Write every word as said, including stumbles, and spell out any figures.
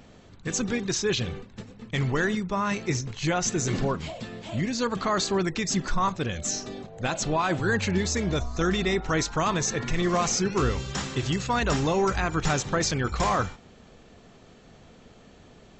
It's a big decision, and where you buy is just as important. You deserve a car store that gives you confidence. That's why we're introducing the thirty day price promise at Kenny Ross Subaru. If you find a lower advertised price on your car,